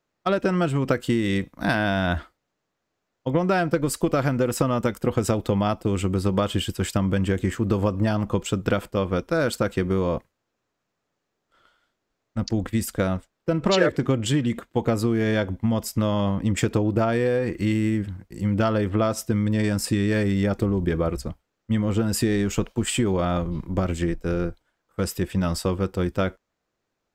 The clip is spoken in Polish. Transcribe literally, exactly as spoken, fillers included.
Ale ten mecz był taki... Ee. Oglądałem tego Scoota Hendersona tak trochę z automatu, żeby zobaczyć, czy coś tam będzie, jakieś udowadnianko przeddraftowe. Też takie było na pół gwizdka. Ten projekt tylko G-League pokazuje, jak mocno im się to udaje i im dalej w las, tym mniej N C A A i ja to lubię bardzo. Mimo że N C A A już odpuściła bardziej te kwestie finansowe, to i tak